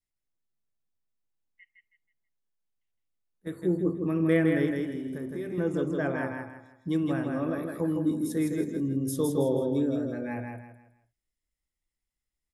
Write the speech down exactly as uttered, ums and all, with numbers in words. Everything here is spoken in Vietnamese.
Cái khu vực Măng Đen đấy thì thời tiết nó giống Đà Lạt, nhưng mà nó lại không bị xây dựng xô bồ như ở Đà Lạt.